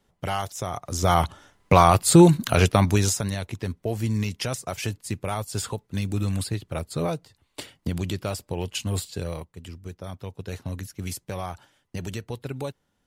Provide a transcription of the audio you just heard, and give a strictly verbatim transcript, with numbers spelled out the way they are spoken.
práca za plácu a že tam bude zasa nejaký ten povinný čas a všetci práce schopní budú musieť pracovať? Nebude tá spoločnosť, keď už bude tá natoľko technologicky vyspelá, nebude potrebovať